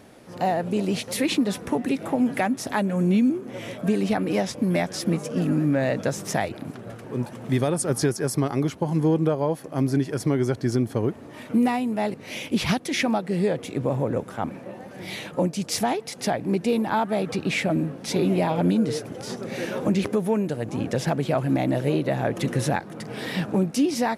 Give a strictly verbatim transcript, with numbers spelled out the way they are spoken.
Äh, will ich zwischen das Publikum ganz anonym, will ich am ersten März mit ihm äh, das zeigen. Und wie war das, als Sie das erste Mal angesprochen wurden darauf? Haben Sie nicht erst mal gesagt, die sind verrückt? Nein, weil ich hatte schon mal gehört über Hologramm. Und die Zweitzeugen, mit denen arbeite ich schon zehn Jahre mindestens. Und ich bewundere die, das habe ich auch in meiner Rede heute gesagt. Und die sagten,